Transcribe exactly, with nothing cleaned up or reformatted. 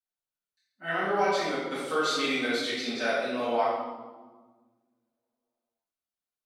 I remember watching the, the first meeting those two teams had in Milwaukee.